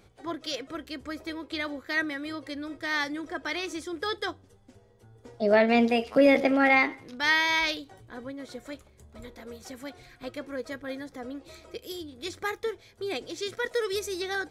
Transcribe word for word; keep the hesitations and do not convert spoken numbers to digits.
Porque, porque pues tengo que ir a buscar a mi amigo que nunca, nunca aparece, es un tonto. Igualmente, cuídate, Mora. Bye. Ah, bueno, se fue. Bueno, también se fue. Hay que aprovechar para irnos también. Y Spartor, miren, si Spartor hubiese llegado